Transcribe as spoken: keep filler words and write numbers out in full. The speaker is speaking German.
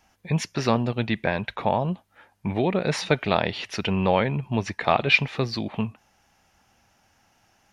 Insbesondere die Band Korn wurde als Vergleich zu den neuen musikalischen Versuchen